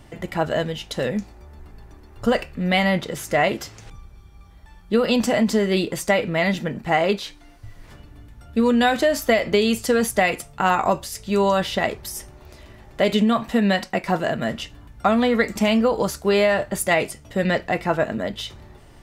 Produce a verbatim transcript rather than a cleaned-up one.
the cover image too. Click Manage Estate. You'll enter into the estate management page. You will notice that these two estates are obscure shapes. They do not permit a cover image. Only rectangle or square estates permit a cover image.